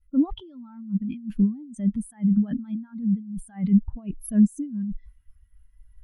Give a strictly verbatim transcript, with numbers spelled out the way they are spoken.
The lucky alarm of an influenza decided what might not have been decided quite so soon.